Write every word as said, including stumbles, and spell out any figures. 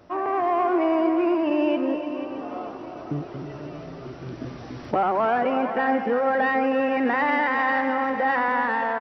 وورث سليمان